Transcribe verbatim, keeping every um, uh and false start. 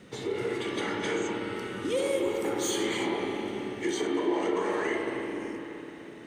The detective with that C is in the library.